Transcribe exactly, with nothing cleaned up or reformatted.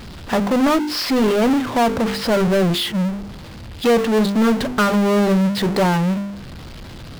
I could not see any hope of salvation, yet was not unwilling to die.